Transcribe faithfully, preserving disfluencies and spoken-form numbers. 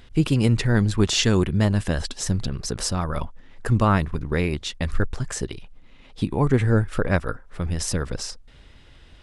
speaking in terms which showed manifest symptoms of sorrow, combined with rage and perplexity. He ordered her forever from his service.